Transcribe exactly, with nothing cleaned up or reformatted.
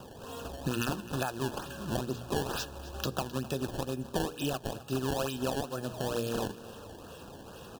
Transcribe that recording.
la luz, la luz totalmente diferente, y a partir de ahí ya, bueno, pues